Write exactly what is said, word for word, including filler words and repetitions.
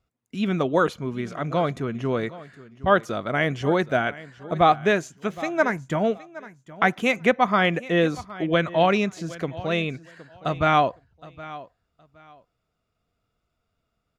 even the worst movies, I'm going to enjoy parts of. And I enjoyed that about this. The thing that I don't, I can't get behind is when audiences complain about, about,